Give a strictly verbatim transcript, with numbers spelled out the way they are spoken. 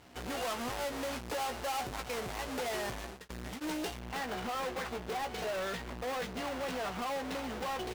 You will hold me till the fucking end. You and her work together, or you and your homies work